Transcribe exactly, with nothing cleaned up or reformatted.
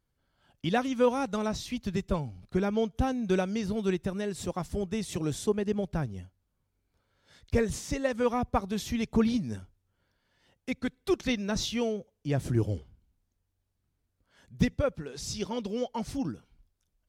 Il arrivera dans la suite des temps que la montagne de la maison de l'Éternel sera fondée sur le sommet des montagnes, qu'elle s'élèvera par-dessus les collines et que toutes les nations y afflueront. Des peuples s'y rendront en foule,